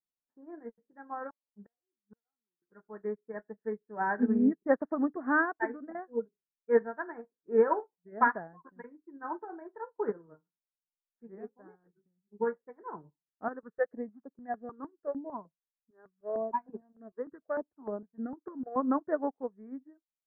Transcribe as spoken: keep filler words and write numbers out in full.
ensino, isso demora para poder ser aperfeiçoado. Isso, e essa foi muito rápido, né? Tudo. Exatamente. Eu, particularmente, não tomei tranquila. Não gostei, não. Olha, você acredita que minha avó não tomou? Minha avó tinha noventa e quatro anos e não tomou, não pegou Covid.